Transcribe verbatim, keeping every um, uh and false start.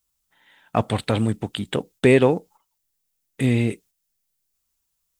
aportar muy poquito, pero eh,